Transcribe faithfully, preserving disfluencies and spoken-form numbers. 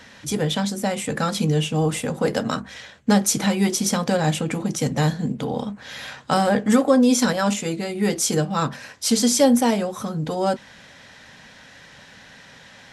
基本上是在学钢琴的时候学会的嘛，那其他乐器相对来说就会简单很多。呃，如果你想要学一个乐器的话，其实现在有很多